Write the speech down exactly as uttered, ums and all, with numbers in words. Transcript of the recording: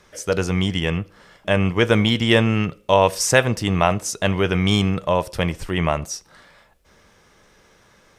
That is a median. And with a median of seventeen months and with a mean of twenty-three months.